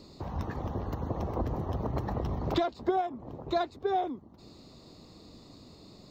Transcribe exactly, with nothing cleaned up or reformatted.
Catch Ben! Catch Ben!